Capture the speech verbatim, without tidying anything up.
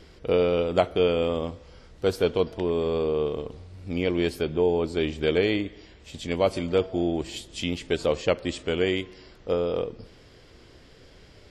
Dacă peste tot mielul este douăzeci de lei și cineva ți-l dă cu cincisprezece sau șaptesprezece lei,